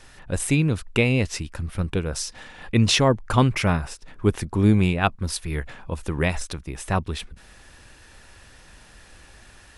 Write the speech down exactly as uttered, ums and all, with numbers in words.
A scene of gaiety confronted us, in sharp contrast with the gloomy atmosphere of the rest of the establishment.